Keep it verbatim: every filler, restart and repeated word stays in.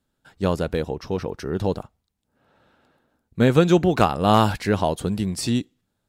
要在背后戳手指头的。美芬就不敢了，只好存定期。